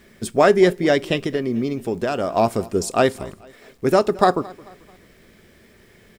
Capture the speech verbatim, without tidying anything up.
is why the F B I can't get any meaningful data off of this iPhone. Without the proper